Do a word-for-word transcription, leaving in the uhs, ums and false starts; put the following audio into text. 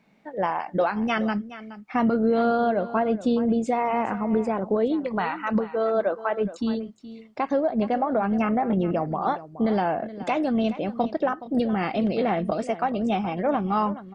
là đồ ăn nhanh anh, hamburger rồi khoai tây chiên, pizza à, không pizza là cố ý, nhưng mà hamburger rồi khoai tây chiên các thứ á, những cái món đồ ăn nhanh đó mà nhiều dầu mỡ, nên là cá nhân em thì em không thích lắm, nhưng mà em nghĩ là vẫn sẽ có những nhà hàng rất là ngon.